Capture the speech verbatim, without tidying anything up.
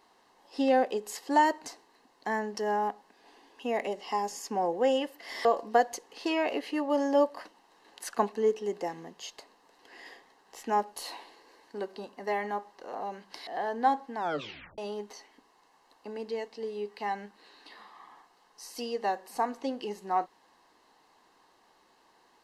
Here it's flat, and uh, here it has small wave. So, but here, if you will look, it's completely damaged. It's not looking, they're not um, uh, not now made. Immediately you can see that something is not